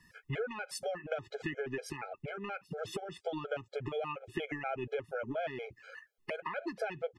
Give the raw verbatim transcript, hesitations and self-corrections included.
You're not smart enough to figure this out. You're not resourceful enough to go out and figure out a different way. And I'm the type of